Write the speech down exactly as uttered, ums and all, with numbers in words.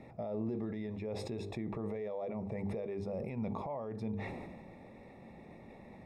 uh, liberty and justice to prevail. I don't think that is uh, in the cards. And